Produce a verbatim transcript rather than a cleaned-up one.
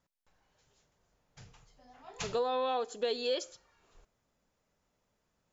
голова у тебя есть